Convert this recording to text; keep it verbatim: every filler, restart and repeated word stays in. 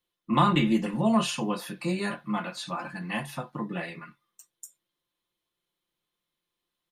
Moandei wie der wol in soad ferkear, mar dat soarge net foar problemen.